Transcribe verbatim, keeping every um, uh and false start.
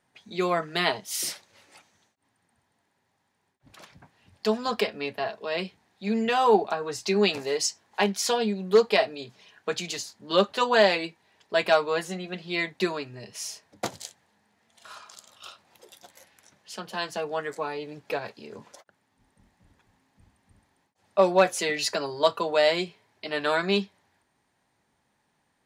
your mess. Don't look at me that way. You know I was doing this. I saw you look at me, but you just looked away like I wasn't even here doing this. Sometimes I wonder why I even got you. Oh, what, so you're just gonna look away and ignore me?